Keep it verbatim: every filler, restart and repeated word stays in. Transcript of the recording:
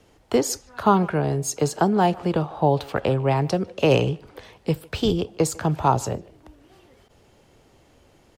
This congruence is unlikely to hold for a random A if P is composite.